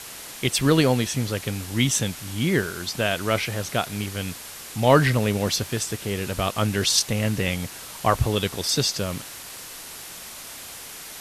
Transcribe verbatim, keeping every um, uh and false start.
It really only seems like in recent years that Russia has gotten even marginally more sophisticated about understanding our political system.